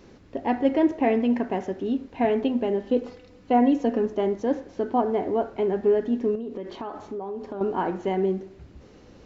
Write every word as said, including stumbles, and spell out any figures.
the applicant's parenting capacity, parenting benefits, family circumstances, support network and ability to meet the child's long term are examined